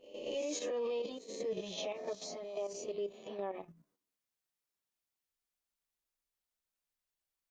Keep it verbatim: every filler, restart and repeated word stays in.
is related to the Jacobson density theorem.